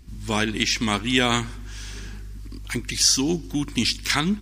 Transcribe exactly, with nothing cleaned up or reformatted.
weil ich Maria eigentlich so gut nicht kannte,